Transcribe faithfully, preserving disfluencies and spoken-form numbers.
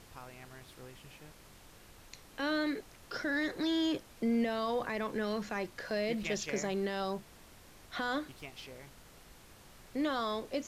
polyamorous relationship? Um, currently, no. I don't know if I could, just because I know. Huh? You can't share? No, it's